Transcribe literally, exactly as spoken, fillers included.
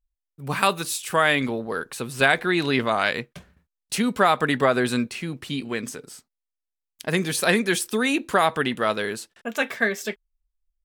how this triangle works of Zachary Levi, two Property Brothers, and two Pete Wentzes. I think there's I think there's three Property Brothers. That's a cursed